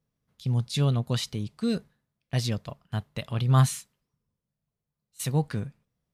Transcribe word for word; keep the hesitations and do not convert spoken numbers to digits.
気持ちを残していくラジオとなっております。すごく